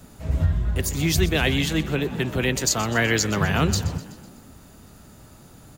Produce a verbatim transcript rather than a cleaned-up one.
It's usually been, I've usually put it, been put into songwriters in the round.